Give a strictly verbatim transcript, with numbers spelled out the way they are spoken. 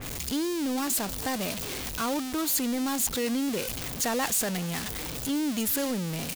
ᱤᱧ ᱱᱚᱣᱟ ᱥᱚᱯᱛᱟ ᱨᱮ ᱟᱣᱩᱴᱰᱳᱨ ᱥᱤᱱᱮᱢᱟ ᱥᱠᱨᱤᱱᱤᱝ ᱨᱮ ᱪᱟᱞᱟᱜ ᱥᱟᱱᱟᱧᱟ, ᱤᱧ ᱫᱤᱥᱟᱹᱣᱟᱹᱧ ᱢᱮ᱾